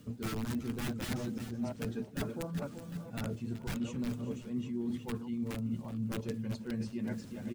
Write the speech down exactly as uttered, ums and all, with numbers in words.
of the mental health defense budget platform, uh, which is a coalition of, of N G Os working on, on budget transparency and accessibility.